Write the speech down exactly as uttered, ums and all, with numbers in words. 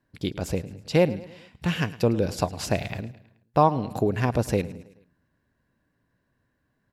กี่เปอร์เซ็นต์เช่นถ้าหากจนเหลือ สองแสน ต้องคูณ ห้าเปอร์เซ็นต์